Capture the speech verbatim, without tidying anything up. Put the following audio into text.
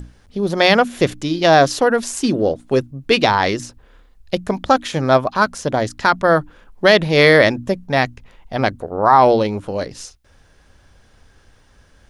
He was a man of fifty, a sort of sea-wolf with big eyes, a complexion of oxidized copper, red hair and thick neck, and a growling voice.